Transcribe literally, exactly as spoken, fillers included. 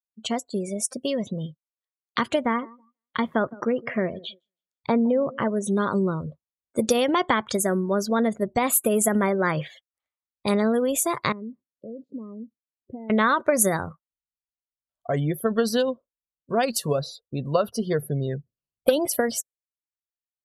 trust Jesus to be with me. After that, I felt great courage and knew I was not alone. The day of my baptism was one of the best days of my life. Ana Luisa M., age nine, Paraná, Brazil. Are you from Brazil? Write to us. We'd love to hear from you. Thanks for